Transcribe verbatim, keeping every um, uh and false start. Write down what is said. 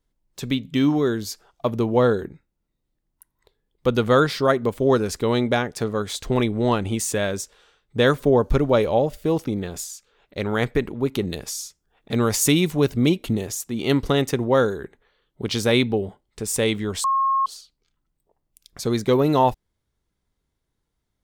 to be doers of the word. But the verse right before this, going back to verse twenty-one, he says, "Therefore put away all filthiness and rampant wickedness, and receive with meekness the implanted word, which is able to save your souls." So he's going off